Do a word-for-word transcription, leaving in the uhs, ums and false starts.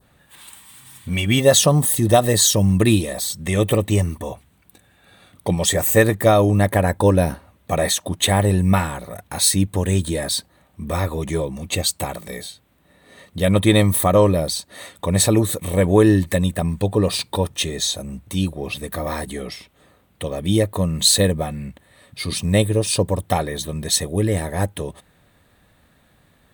Mi vida son ciudades sombrías de otro tiempo, como se acerca una caracola para escuchar el mar, así por ellas vago yo muchas tardes. Ya no tienen farolas con esa luz revuelta, ni tampoco los coches antiguos de caballos. Todavía conservan sus negros soportales donde se huele a gato